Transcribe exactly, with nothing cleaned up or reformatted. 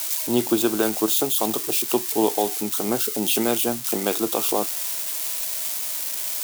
Ни күзе белән күрсен, сандык эче туп-тулы алтын-көмеш, энҗе-мәрҗән, кыйммәтле ташлар.